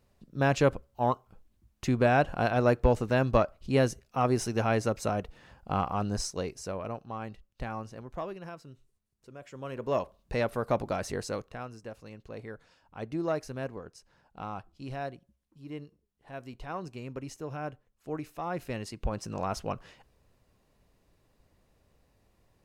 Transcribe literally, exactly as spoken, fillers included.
matchup aren't too bad. I, I like both of them, but he has obviously the highest upside uh, on this slate. So I don't mind Towns, and we're probably going to have some some extra money to blow, pay up for a couple guys here. So Towns is definitely in play here. I do like some Edwards. Uh, he had he didn't have the Towns game, but he still had forty-five fantasy points in the last one.